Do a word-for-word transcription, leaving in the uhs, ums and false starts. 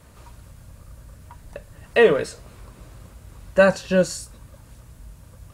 Anyways, that's just